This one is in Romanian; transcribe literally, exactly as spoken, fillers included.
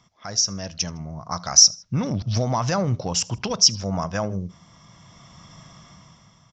hai să mergem acasă. Nu, vom avea un cost, cu toții vom avea un